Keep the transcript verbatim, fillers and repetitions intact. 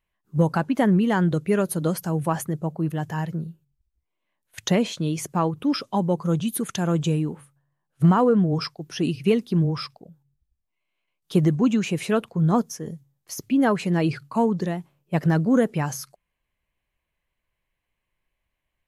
bo kapitan Milan dopiero co dostał własny pokój w latarni. Wcześniej spał tuż obok rodziców czarodziejów, w małym łóżku przy ich wielkim łóżku. Kiedy budził się w środku nocy, wspinał się na ich kołdrę jak na górę piasku.